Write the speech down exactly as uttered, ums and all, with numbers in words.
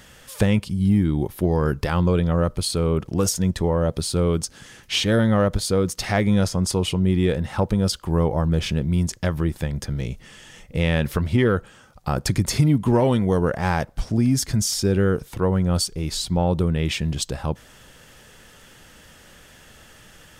Thank you for downloading our episode, listening to our episodes, sharing our episodes, tagging us on social media, and helping us grow our mission. It means everything to me. And from here, uh, to continue growing where we're at, please consider throwing us a small donation just to help.